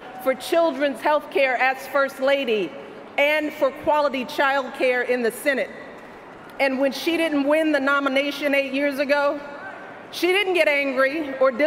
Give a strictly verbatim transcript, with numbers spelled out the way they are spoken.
for children's health care as First Lady, and for quality child care in the Senate. And when she didn't win the nomination eight years ago, she didn't get angry or